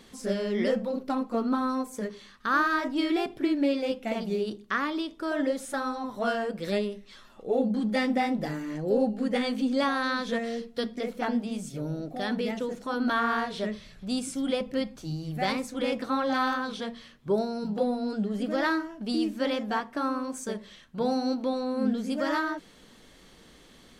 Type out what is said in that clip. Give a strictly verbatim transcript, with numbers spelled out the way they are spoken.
Le bon temps commence, adieu les plumes et les cahiers, à l'école sans regret. Au bout d'un dindin, au bout d'un village, toutes les femmes disions qu'un bêche au fromage, dix sous les petits, vingt sous les grands larges. Bon, bon, nous y voilà, vive les vacances, bon, bon, nous y voilà.